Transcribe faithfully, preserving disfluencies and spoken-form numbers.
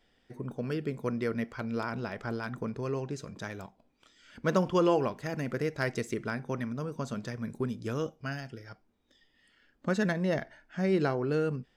คุณคงไม่เป็นคนเดียวในพันล้านหลายพันล้านคนทั่วโลกที่สนใจหรอกไม่ต้องทั่วโลกหรอกแค่ในประเทศไทยเจ็ดสิบล้านคนเนี่ยมันต้องมีคนสนใจเหมือนคุณอีกเยอะมากเลยครับเพราะฉะนั้นเนี่ยให้เราเริ่ม